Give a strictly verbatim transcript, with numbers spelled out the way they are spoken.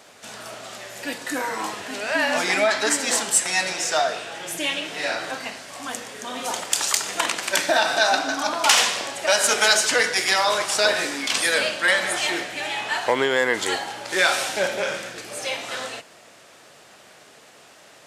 Good girl. Good. Good. Oh, you know what? Let's do some standing side. Standing? Yeah. Okay. Come on. Mommy light. Come on. Mama light. That's the best trick to get all excited and you get a brand new shoe. Whole new energy. Yeah.